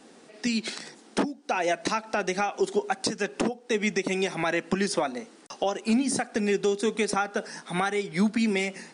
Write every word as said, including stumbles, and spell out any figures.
थूकता या थाकता देखा, उसको अच्छे से ठोकते भी दिखेंगे हमारे पुलिस वाले। और इन्हीं सख्त निर्देशों के साथ हमारे यूपी में